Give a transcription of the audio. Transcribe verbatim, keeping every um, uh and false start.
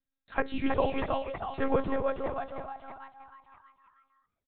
他继续走，走，走，结果结果结果结果。